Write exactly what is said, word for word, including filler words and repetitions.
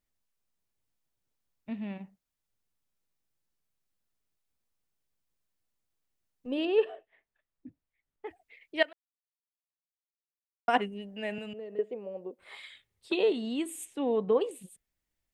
Mhm. Me? Já não mais, né, ne nesse mundo. Que isso? Dois